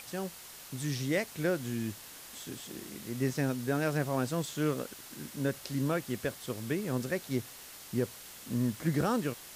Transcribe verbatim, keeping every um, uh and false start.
du GIEC, là, du, sur, sur, les dernières informations sur notre climat qui est perturbé, on dirait qu'il y a une plus grande